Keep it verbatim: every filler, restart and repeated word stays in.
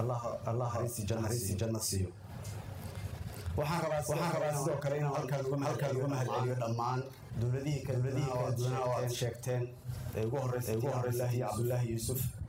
الله الله هريسي جنة هريسي جنة سيو waxaan rabaa waxaan rabaa sidoo kale inaan halkaas uga mahadceliyo dhammaan dawladihii kala duwanaa oo sheegteen ee ugu horeysay Abdullaahi Yuusuf